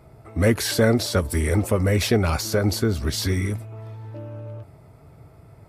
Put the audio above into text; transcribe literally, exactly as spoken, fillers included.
make sense of the information our senses receive?